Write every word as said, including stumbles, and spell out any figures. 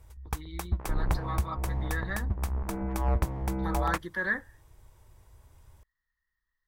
ये गलत जवाब आपने दिया है तलवार की तरह।